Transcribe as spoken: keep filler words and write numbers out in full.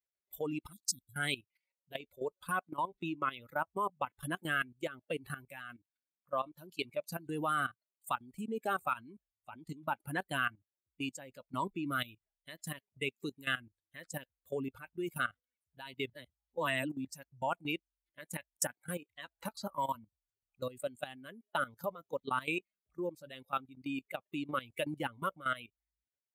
โพลีพัทจัดให้ได้โพสต์ภาพน้องปีใหม่รับมอบบัตรพนักงานอย่างเป็นทางการพร้อมทั้งเขียนแคปชั่นด้วยว่าฝันที่ไม่กล้าฝันฝันถึงบัตรพนักงานดีใจกับน้องปีใหม่แฮชแท็กเด็กฝึกงานแฮชแท็กโพลีพัทด้วยค่ะได้เดบโอแอลวีแท็กบอสนิดแฮชแท็กจัดให้แอปทักษะออนโดยแฟนๆนั้นต่างเข้ามากดไลค์ร่วมแสดงความยินดีกับปีใหม่กันอย่างมากมาย